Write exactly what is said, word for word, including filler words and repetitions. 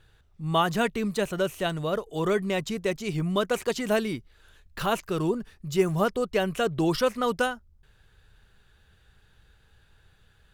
माझ्या टीमच्या सदस्यांवर ओरडण्याची त्याची हिंमतच कशी झाली, खास करून जेव्हा तो त्यांचा दोषच नव्हता.